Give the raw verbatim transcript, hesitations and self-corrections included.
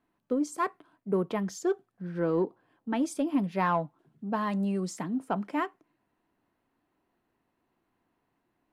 túi xách, đồ trang sức, rượu, máy xén hàng rào và nhiều sản phẩm khác.